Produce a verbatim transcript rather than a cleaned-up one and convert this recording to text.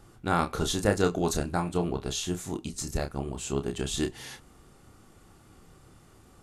那可是在这个过程当中，我的师父一直在跟我说的就是，